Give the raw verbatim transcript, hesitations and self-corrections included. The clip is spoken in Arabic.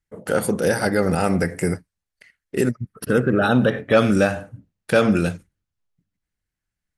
ممكن اخد اي حاجة من عندك كده. ايه المسلسلات اللي عندك كاملة؟ كاملة.